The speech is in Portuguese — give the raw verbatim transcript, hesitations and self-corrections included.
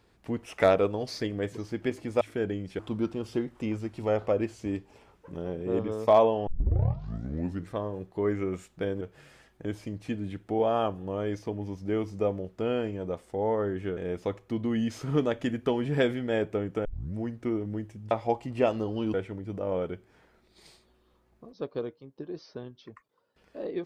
Putz, cara, eu não sei, mas se você pesquisar diferente, no YouTube eu tenho certeza que vai aparecer, né? Uhum. Eles falam, eles falam coisas, né, nesse sentido de, pô, ah, nós somos os deuses da montanha, da forja, é, só que tudo isso naquele tom de heavy metal, então é muito, muito da rock de anão, eu acho muito da hora. Nossa, cara, que interessante. É, eu